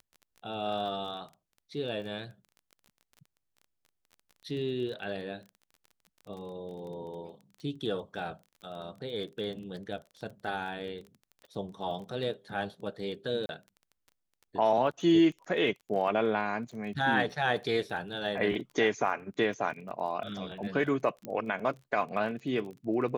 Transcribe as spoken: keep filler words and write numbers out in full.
เอ่อชื่ออะไรนะชื่ออะไรนะโอ้ที่เกี่ยวกับเอ่อพระเอกเป็นเหมือนกับสไตล์ส่งของเขาเรียก transportator อะอ๋อที่พระเอกหัวล้านๆใช่ไหมใช่พี่ใช่เจสันอะไรไอนะเจสันเจสันอ๋อเออผมเคยนั่นน่ะดูแต่โอ้หนังก็เก่าแล้วนะพี่บู๊ระเบิ